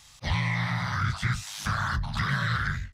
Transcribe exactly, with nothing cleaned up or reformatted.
I descended.